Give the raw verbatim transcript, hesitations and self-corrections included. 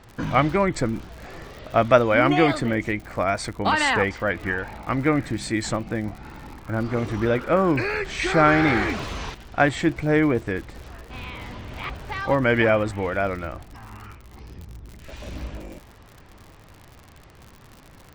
I'm going to... Uh, by the way, I'm going to make a classical mistake right here. I'm going to see something, and I'm going to be like, oh, shiny. I should play with it. Or maybe I was bored. I don't know.